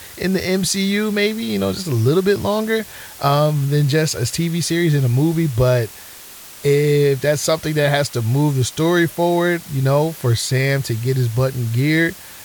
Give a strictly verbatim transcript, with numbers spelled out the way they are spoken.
in the M C U, maybe, you know, just a little bit longer um, than just a T V series and a movie. But if that's something that has to move the story forward, you know, for Sam to get his button geared,